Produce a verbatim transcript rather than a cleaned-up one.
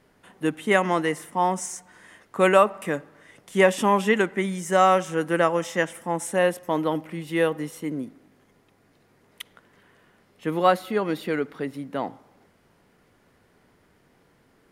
de Pierre Mendès France, colloque qui a changé le paysage de la recherche française pendant plusieurs décennies. Je vous rassure, Monsieur le Président,